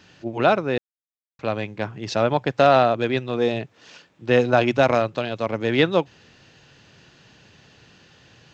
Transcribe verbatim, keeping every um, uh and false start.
popular de flamenca. Y sabemos que está bebiendo de, de la guitarra de Antonio Torres, bebiendo